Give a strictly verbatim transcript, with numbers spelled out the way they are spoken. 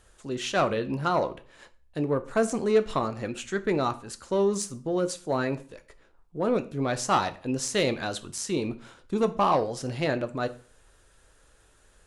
shouted and howled, and were presently upon him, stripping off his clothes, the bullets flying thick. One went through my side, and the same, as would seem, through the bowels and hand of my